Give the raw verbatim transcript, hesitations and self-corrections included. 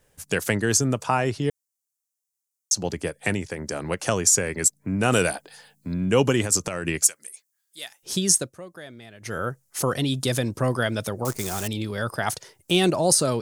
their fingers in the pie here. It's possible to get anything done. What Kelly's saying is none of that. Nobody has authority except me. Yeah, he's the program manager for any given program that they're working on, any new aircraft. And also,